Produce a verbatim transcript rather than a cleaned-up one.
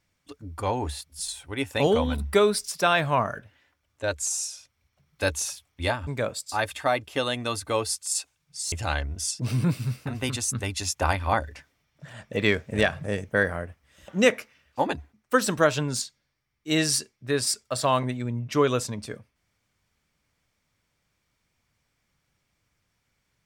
Ghosts. What do you think, Old Omen? Ghosts Die Hard. That's, that's, yeah. Ghosts. I've tried killing those ghosts times, and they just, they just die hard. They do. Yeah, they, very hard. Nick. Omen. First impressions, is this a song that you enjoy listening to?